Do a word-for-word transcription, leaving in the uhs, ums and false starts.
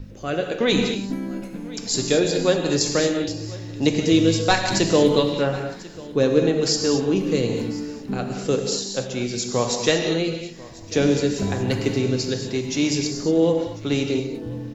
Pilate agreed. So Joseph went with his friend Nicodemus back to Golgotha, where women were still weeping at the foot of Jesus' cross. Gently, Joseph and Nicodemus lifted Jesus' poor, bleeding